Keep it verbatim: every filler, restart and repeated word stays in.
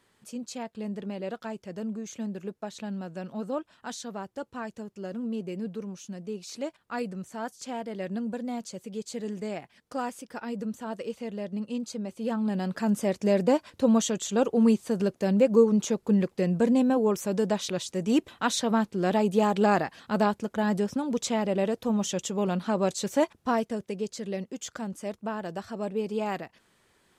Çin çäklendirmeleri gaýtadan güýçlendirilip başlanmadan ozal Aşgabatda paýtagtlaryň medeni durmuşuna degişli aýdymsaz çäreleriniň bir näçesi geçirildi. Klassika aýdymsaz eserleriniň ençemesi ýanglanan konsertlerde tomoşaçylar umytsızlykdan we göwünçökünlükden bir näme bolsa-da daşlaşdy diýip Aşgabatlylar aýdýarlar. Adatlyk radiosynyň bu çärelere tomoşaçy bolan habarçysy paýtagtda geçirilen üç konsert barada habar berýär.